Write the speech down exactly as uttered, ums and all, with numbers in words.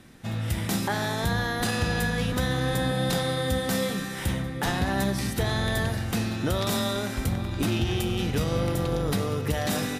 曖昧明日の色が